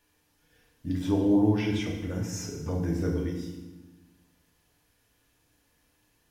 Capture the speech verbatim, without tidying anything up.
Ils auront logé sur place dans des abris.